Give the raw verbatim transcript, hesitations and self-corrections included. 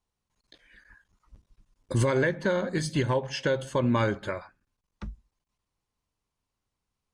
Valletta ist die Hauptstadt von Malta.